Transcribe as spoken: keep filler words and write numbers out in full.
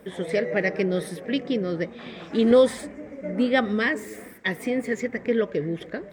social para que nos explique y nos, de, y nos diga más a ciencia cierta qué es lo que busca.